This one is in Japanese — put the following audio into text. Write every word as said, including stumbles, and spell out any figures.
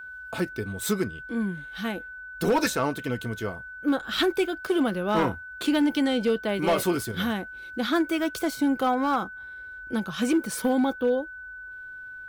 入ってもうすぐに、うんはい、どうでしたあの時の気持ちは。まあ、判定が来るまでは、うん、気が抜けない状態で。まあそうですよね。はい。で、判定が来た瞬間は、なんか初めて走馬灯